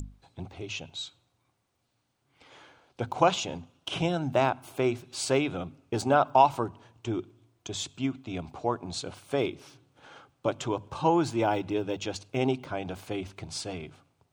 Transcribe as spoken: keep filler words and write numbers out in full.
and patience. The question, can that faith save him, is not offered to dispute the importance of faith, but to oppose the idea that just any kind of faith can save.